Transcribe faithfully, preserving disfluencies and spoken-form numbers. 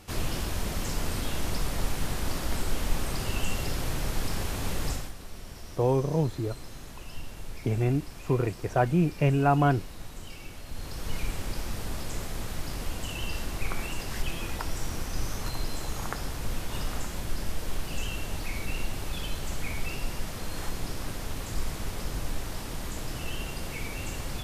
Todo Rusia tienen su riqueza allí en la mano.